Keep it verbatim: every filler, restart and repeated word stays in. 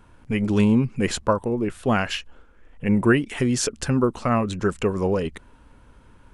They gleam, they sparkle, they flash, and great heavy September clouds drift over the lake.